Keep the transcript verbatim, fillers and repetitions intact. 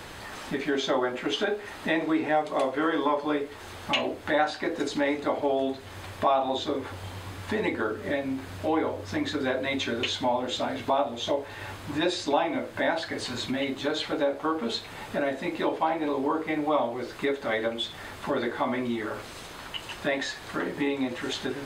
if you're so interested. And we have a very lovely uh, basket that's made to hold bottles of vinegar and oil, things of that nature, the smaller size bottles. So this line of baskets is made just for that purpose, and I think you'll find it'll work in well with gift items for the coming year. Thanks for being interested.